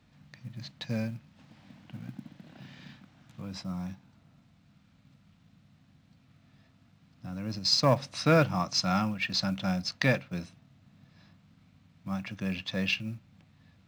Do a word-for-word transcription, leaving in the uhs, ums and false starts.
Okay, just turn a bit. Other side. Now there is a soft third heart sound which you sometimes get with mitral regurgitation,